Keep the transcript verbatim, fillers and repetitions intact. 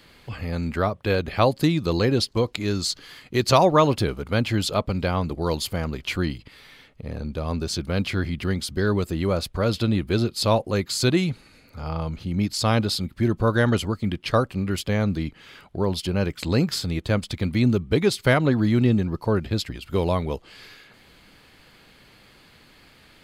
And Drop Dead Healthy, the latest book, is It's All Relative, Adventures Up and Down the World's Family Tree. And on this adventure, he drinks beer with the U S president. He visits Salt Lake City. Um, he meets scientists and computer programmers working to chart and understand the world's genetics links, and he attempts to convene the biggest family reunion in recorded history. As we go along, we'll